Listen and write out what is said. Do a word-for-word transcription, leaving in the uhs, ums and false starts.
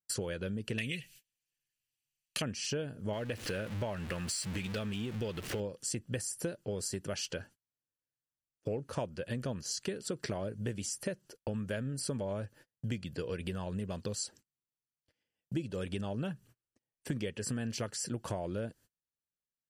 så jeg dem ikke lenger. Kanskje var dette barndomsbygda mi både på sitt beste og sitt verste. Folk hadde en ganske så klar bevissthet om hvem som var bygdeoriginalen iblant oss. Bygdeoriginalene fungerte som en slags lokale